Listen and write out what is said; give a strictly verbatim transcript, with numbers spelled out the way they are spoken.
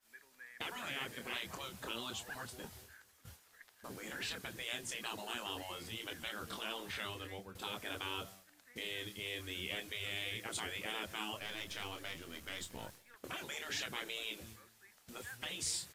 I really have to include college sports. The leadership at the N C double A level is an even bigger clown show than what we're talking about in, in the N B A, I'm sorry, the N F L, N H L, and Major League Baseball. By leadership, I mean the face